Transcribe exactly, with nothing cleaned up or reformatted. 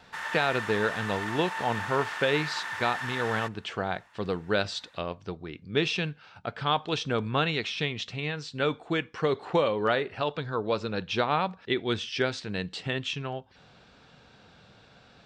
Out of there, and the look on her face got me around the track for the rest of the week. Mission accomplished. No money exchanged hands, no quid pro quo, right? Helping her wasn't a job. It was just an intentional